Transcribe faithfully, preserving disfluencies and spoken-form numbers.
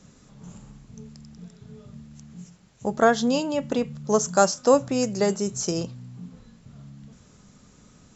упражнения при плоскостопии для детей